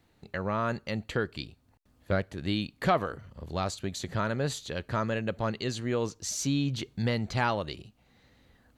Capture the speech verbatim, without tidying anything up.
Iran and Turkey. In fact, the cover of last week's Economist uh, commented upon Israel's siege mentality.